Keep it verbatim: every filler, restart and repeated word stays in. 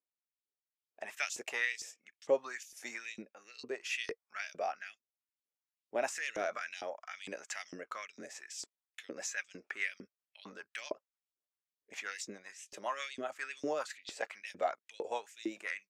And if that's the case, you're probably feeling a little bit shit right about now. When I say right about now, I mean at the time I'm recording this, it's currently seven p m on the dot. If you're listening to this tomorrow, you might feel even worse because it's your second day back, but hopefully you're getting